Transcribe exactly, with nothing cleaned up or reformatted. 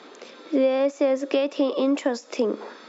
This is getting interesting.